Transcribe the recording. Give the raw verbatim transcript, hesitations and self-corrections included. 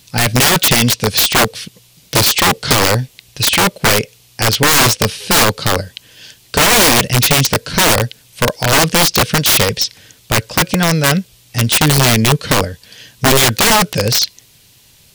I have now changed the stroke, the stroke color, the stroke weight, as well as the fill color. Go ahead and change the color for all of these different shapes by clicking on them and choosing a new color. When you're done with this,